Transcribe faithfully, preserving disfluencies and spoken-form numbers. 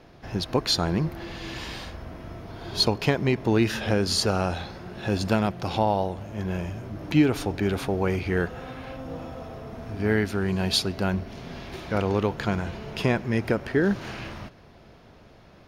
his book signing. So Camp Maple Leaf has uh, has done up the hall in a beautiful, beautiful way here. Very, very nicely done. Got a little kind of camp makeup here.